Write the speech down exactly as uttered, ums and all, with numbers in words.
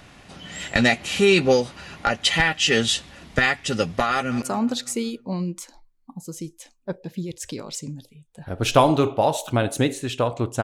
And that cable attaches back to the bottom. Das war anders und also seit etwa vierzig Jahren sind wir dort. Aber Standort passt. Ich meine, jetzt mit der Stadt Luzern